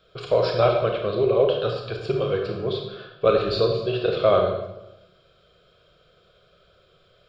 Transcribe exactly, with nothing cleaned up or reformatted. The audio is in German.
Frau schnarcht manchmal so laut, dass ich das Zimmer wechseln muss, weil ich es sonst nicht ertrage.